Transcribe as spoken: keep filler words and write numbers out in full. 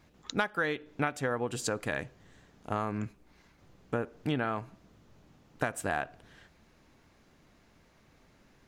Not great, not terrible, just okay. Um, but, you know, that's that.